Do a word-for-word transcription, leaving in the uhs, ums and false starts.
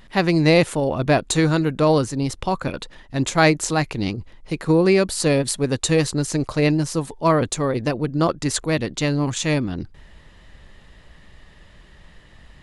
Having therefore about two hundred dollars in his pocket, and trade slackening, he coolly observes with a terseness and clearness of oratory that would not discredit General Sherman,